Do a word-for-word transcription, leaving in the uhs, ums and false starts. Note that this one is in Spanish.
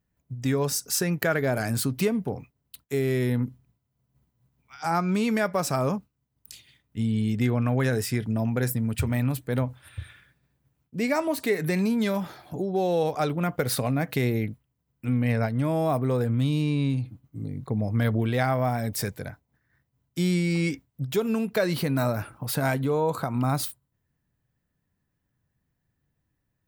Dios se encargará en su tiempo. Eh, a mí me ha pasado, y digo, no voy a decir nombres ni mucho menos, pero digamos que de niño hubo alguna persona que me dañó, habló de mí, como me buleaba, etcétera. Y yo nunca dije nada. O sea, yo jamás